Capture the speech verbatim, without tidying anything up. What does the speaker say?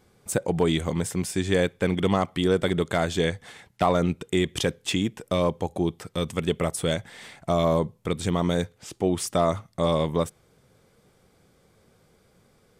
obojího. Myslím si, že ten, kdo má píly, tak dokáže talent i předčít, pokud tvrdě pracuje, protože máme spousta vlastně